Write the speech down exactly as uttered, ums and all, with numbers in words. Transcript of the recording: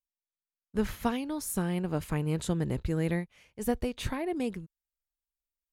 The final sign of a financial manipulator is that they try to make